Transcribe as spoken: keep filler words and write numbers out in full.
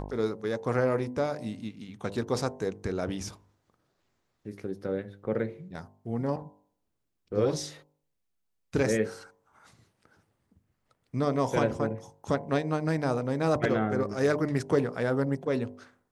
pero voy a correr ahorita y, y- y cualquier cosa te, te la aviso. Listo, listo, a ver, corre. Ya, uno, dos, Dos, tres. tres. No, no, Juan, Espera, Juan, espera. Juan, no hay, no, hay no hay nada, no hay nada, No hay pero, nada, pero hay listo. algo en mi cuello, hay algo en mi cuello.